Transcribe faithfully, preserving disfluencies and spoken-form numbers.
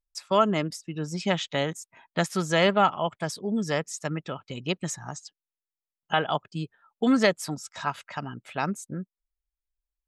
vornimmst, wie du sicherstellst, dass du selber auch das umsetzt, damit du auch die Ergebnisse hast, weil auch die Umsetzungskraft kann man pflanzen.